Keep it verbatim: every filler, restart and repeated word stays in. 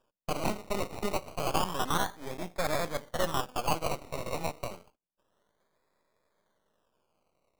permet selecció d'accelerar amb la mà i evita haver de prémer el pedal de l'accelerador amb el peu.